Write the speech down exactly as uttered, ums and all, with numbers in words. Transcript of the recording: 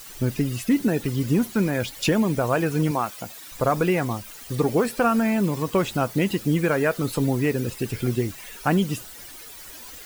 Но это действительно это единственное, чем им давали заниматься. Проблема. С другой стороны, нужно точно отметить невероятную самоуверенность этих людей. Они действительно...